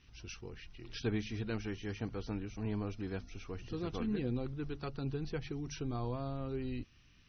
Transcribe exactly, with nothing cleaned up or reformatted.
w przyszłości. czterdzieści siedem do sześćdziesięciu ośmiu procent już uniemożliwia w przyszłości. To znaczy nie, no gdyby ta tendencja się utrzymała i